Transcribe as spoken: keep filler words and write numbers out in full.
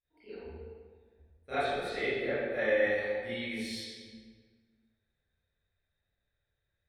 Deal. That's good to see. Yep. Uh, these